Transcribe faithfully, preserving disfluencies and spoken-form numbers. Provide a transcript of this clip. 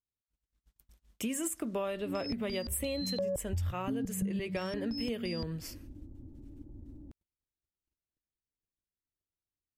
Dieses Gebäude war über Jahrzehnte die Zentrale des illegalen Imperiums.